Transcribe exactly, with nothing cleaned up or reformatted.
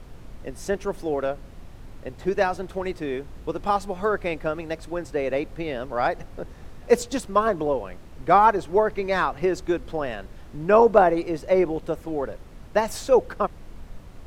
in Central Florida in two thousand twenty-two with a possible hurricane coming next Wednesday at eight p.m., right? It's just mind-blowing. God is working out his good plan. Nobody is able to thwart it. That's so comforting.